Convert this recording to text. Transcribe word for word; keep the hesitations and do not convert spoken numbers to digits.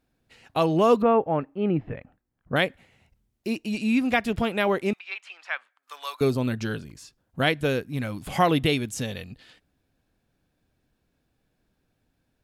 A logo on anything, right? You even got to a point now where N B A teams have the logos on their jerseys, right? The, you know, Harley Davidson and